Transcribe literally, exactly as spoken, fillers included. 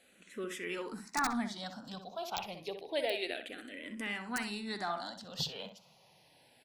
就是有大部分时间可能就不会发生，你就不会再遇到这样的人。但万一遇到了，就是